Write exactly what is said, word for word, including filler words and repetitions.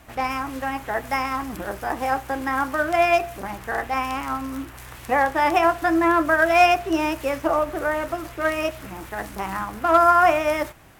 Down, drink her down. Here's a health to number eight. Drink her down. Here's a health to number eight. Yankees hold the rebels great. Drink her down, boys.